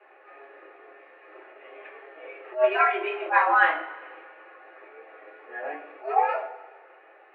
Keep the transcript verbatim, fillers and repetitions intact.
Well, you already beat me by one. Really? Mm-hmm.